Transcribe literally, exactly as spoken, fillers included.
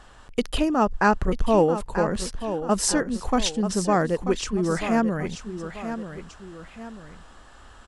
It came up apropos, of course, of certain questions of art at which we were hammering.